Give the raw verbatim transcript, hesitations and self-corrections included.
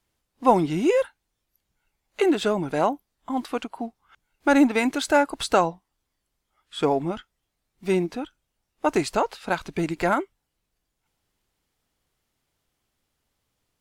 woon je hier? In de zomer wel, antwoordt de koe, maar in de winter sta ik op stal. Zomer, winter, wat is dat? Vraagt de pelikaan.